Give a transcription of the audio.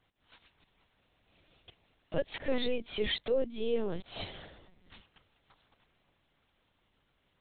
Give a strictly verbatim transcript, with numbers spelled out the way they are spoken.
Подскажите, что делать?